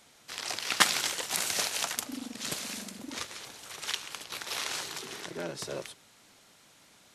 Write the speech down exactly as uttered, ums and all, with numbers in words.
I gotta set up some